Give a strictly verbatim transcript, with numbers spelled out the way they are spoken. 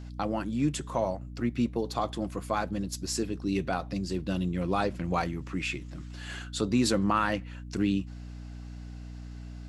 I want you to call three people, talk to them for five minutes specifically about things they've done in your life and why you appreciate them. So these are my three